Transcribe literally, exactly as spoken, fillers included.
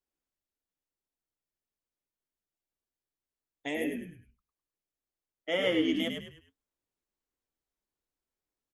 É, é, ele é